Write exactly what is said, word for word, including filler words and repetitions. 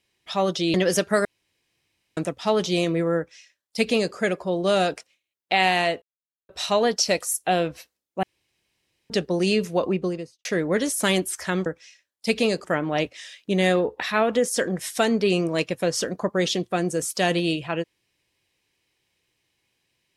anthropology, and it was a program in anthropology, and we were taking a critical look at the politics of like to believe what we believe is true. Where does science come from? Taking it from, like, you know, how does certain funding, like if a certain corporation funds a study, how does